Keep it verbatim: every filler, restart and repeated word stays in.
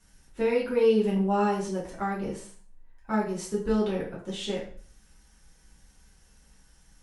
Very grave and wise looked Argus, Argus the builder of the ship.